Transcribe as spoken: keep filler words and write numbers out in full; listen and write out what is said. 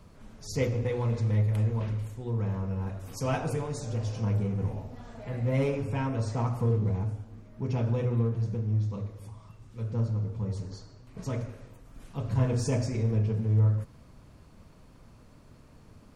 statement they wanted to make, and I didn't want them to fool around, and I, so that was the only suggestion I gave at all. And they found a stock photograph, which I've later learned has been used like a dozen other places. It's like a kind of sexy image of New York